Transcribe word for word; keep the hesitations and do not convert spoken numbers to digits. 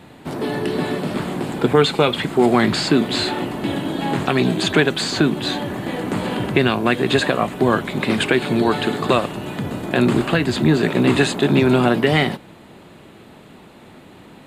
The first clubs, people were wearing suits. I mean, straight up suits. You know, like they just got off work and came straight from work to the club. And we played this music and they just didn't even know how to dance.